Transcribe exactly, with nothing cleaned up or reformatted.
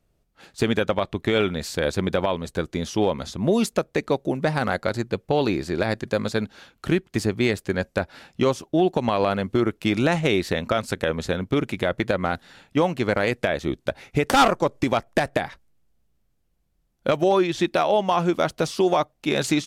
Se, mitä tapahtui Kölnissä ja se, mitä valmisteltiin Suomessa. Muistatteko, kun vähän aikaa sitten poliisi lähetti tämmöisen kryptisen viestin, että jos ulkomaalainen pyrkii läheiseen kanssakäymiseen, niin pyrkikää pitämään jonkin verran etäisyyttä. He tarkoittivat tätä. Ja voi sitä oma hyvästä suvakkien, siis